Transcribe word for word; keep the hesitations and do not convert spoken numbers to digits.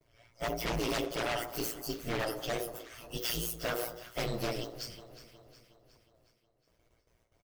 L'actuel directeur artistique de l'orchestre est Christophe Penderecki.